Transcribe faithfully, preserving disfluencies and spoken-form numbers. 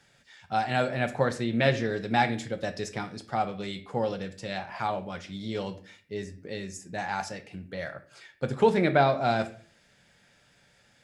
Uh, and, and of course, the measure, the magnitude of that discount is probably correlative to how much yield is, is that asset can bear. But the cool thing about uh,